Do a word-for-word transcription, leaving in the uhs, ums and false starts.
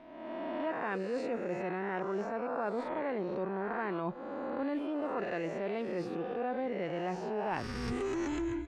cambios y ofrecerán árboles adecuados para el entorno urbano, con el fin de fortalecer la infraestructura verde de la ciudad.